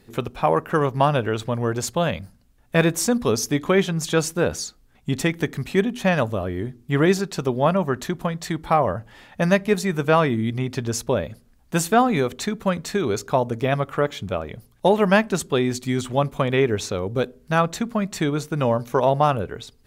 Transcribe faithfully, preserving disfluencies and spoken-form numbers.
for the power curve of monitors when we're displaying. At its simplest, the equation's just this. You take the computed channel value, you raise it to the one over two point two power, and that gives you the value you need to display. This value of two point two is called the gamma correction value. Older Mac displays used one point eight or so, but now two point two is the norm for all monitors.